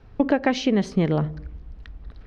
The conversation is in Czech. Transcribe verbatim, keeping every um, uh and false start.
Holka kaši nesnědla.